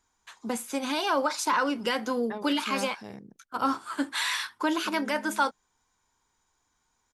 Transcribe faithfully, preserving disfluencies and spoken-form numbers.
بس نهاية وحشة قوي بجد أوي وكل حاجة. بصراحة يعني. اه. كل حاجة بجد مم. صعبة.